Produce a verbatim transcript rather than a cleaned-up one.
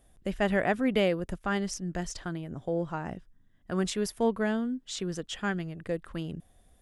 They fed her every day with the finest and best honey in the whole hive, and when she was full grown, she was a charming and good queen.